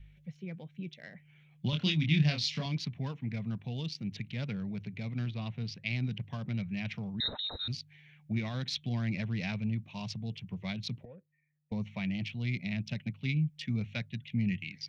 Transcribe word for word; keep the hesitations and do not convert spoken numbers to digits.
foreseeable future. Luckily, we do have strong support from Governor Polis, and together with the Governor's Office and the Department of Natural Resources, we are exploring every avenue possible to provide support, both financially and technically, to affected communities.